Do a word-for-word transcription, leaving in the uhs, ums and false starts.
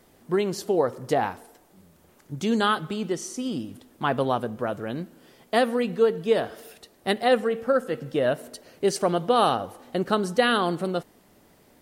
brings forth death. Do not be deceived, my beloved brethren. Every good gift and every perfect gift is from above and comes down from the